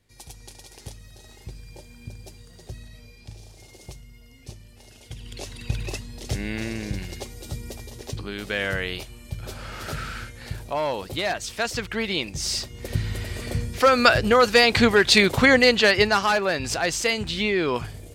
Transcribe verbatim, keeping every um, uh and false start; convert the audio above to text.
Mmm. Blueberry. Oh, yes. Festive greetings. From North Vancouver to Queer Ninja in the Highlands, I send you